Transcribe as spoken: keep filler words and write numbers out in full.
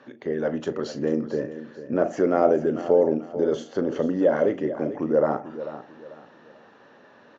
che è la vicepresidente nazionale del Forum delle associazioni familiari, che concluderà